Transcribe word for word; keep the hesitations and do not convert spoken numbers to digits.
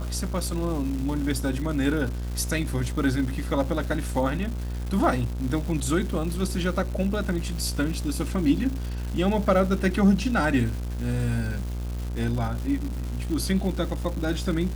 Porque você passa numa, numa universidade de maneira Stanford, por exemplo, que fica lá pela Califórnia, tu vai. Então com dezoito anos você já tá completamente distante da sua família e é uma parada até que ordinária é, é lá. E, tipo, sem contar com a faculdade também